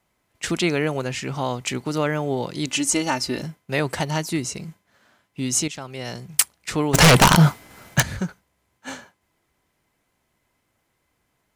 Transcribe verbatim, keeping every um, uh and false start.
出这个任务的时候只顾做任务，一直接下去，没有看它剧情，语气上面出入太大了。